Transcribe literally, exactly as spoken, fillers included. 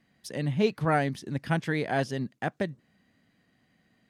and hate crimes in the country as an epidemic.